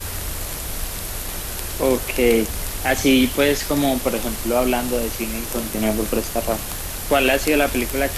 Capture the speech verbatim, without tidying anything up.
Ok, así pues como por ejemplo hablando de cine y continuando por esta rama, ¿cuál ha sido la película